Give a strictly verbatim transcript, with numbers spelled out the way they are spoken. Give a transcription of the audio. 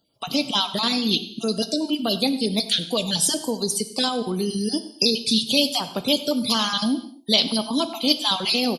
ประเทศลาวได้โดยบ่ต้องมีใบยั่งยืนในการกวดหาเชื้อโควิด สิบเก้า หรือ เอ ที เค จากประเทศต้นทางและเมื่อมาฮอดประเทศลาวแล้ว